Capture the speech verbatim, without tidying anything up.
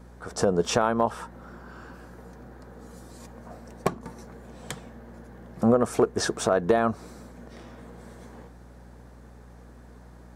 I've turned the chime off. I'm going to flip this upside down.